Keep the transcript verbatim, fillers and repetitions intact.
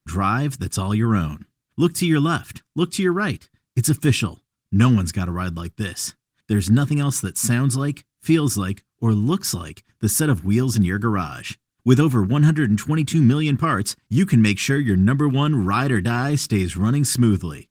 Drive that's all your own. Look to your left. Look to your right. It's official. No one's got a ride like this. There's nothing else that sounds like, feels like, or looks like the set of wheels in your garage. With over one hundred twenty-two million parts, you can make sure your number one ride or die stays running smoothly.